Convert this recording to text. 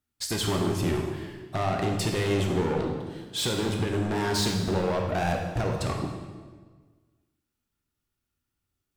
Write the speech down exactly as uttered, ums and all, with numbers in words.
It's this one with you. Uh, in today's world, so there's been a massive blow up at Peloton.